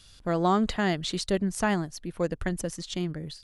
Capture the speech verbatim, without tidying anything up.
For a long time she stood in silence before the princess's chambers.